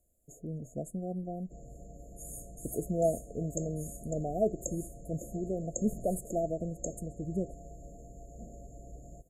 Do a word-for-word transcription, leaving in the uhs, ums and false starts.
Schulen geschlossen worden waren. Jetzt ist mir in so einem Normalbetrieb von Schule noch nicht ganz klar, warum ich da zum Beispiel wieder